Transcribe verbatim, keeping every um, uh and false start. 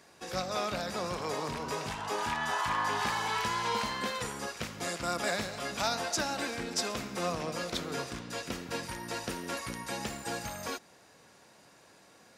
거라고 내 맘에 박자를 좀 넣어줘